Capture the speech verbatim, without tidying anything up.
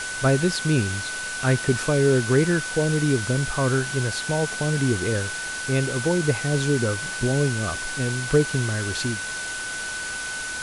By this means, I could fire a greater quantity of gunpowder in a small quantity of air, and avoid the hazard of blowing up and breaking my receiver.